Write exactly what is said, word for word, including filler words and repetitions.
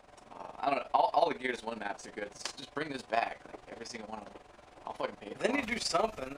Uh, I don't know. All, all the Gears one maps are good. Just bring this back. Like, every single one of them. I'll fucking pay for it. They need to do something.